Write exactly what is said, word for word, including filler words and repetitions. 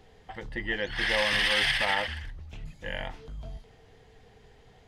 to get it to go in reverse fast. Yeah.